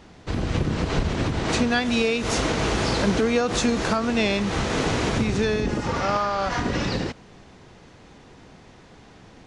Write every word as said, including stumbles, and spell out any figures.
two ninety-eight and three oh two coming in. These is uh